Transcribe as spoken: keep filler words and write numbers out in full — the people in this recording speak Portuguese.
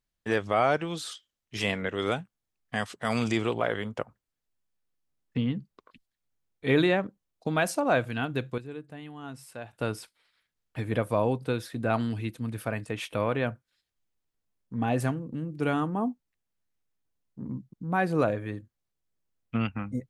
Ele é vários gêneros, né? É, é um livro leve, então. Sim. Ele é, começa leve, né? Depois ele tem umas certas reviravoltas que dá um ritmo diferente à história, mas é um, um drama mais leve. Uhum.